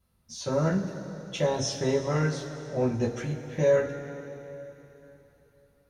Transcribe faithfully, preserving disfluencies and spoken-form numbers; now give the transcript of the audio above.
CERN, chance favors only the prepared.